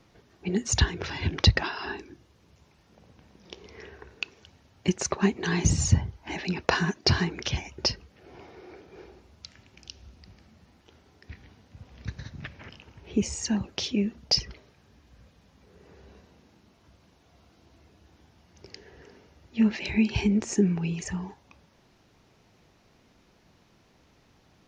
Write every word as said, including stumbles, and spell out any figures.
I mean, it's time for him to go home. It's quite nice having a part-time cat. He's so cute. You're very handsome, Weasel.